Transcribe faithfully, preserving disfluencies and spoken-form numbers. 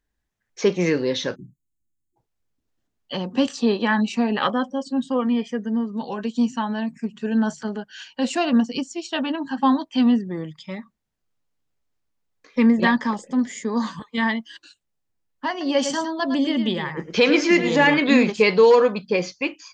sekiz yıl yaşadım. E, peki yani şöyle adaptasyon sorunu yaşadınız mı? Oradaki insanların kültürü nasıldı? Ya şöyle mesela İsviçre benim kafamda temiz bir ülke. Temizden Ya, kastım şu yani hani yaşanılabilir bir yer. temiz ve Temiz ve düzenli bir iyi ülke, yaşanılabilir. doğru bir tespit.